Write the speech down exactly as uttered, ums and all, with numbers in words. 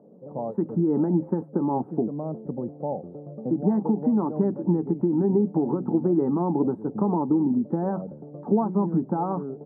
ce qui est manifestement faux. Et bien qu'aucune enquête n'ait été menée pour retrouver les membres de ce commando militaire, trois ans plus tard,